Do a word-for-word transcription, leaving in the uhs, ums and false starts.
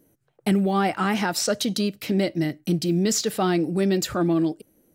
and why I have such a deep commitment in demystifying women's hormonal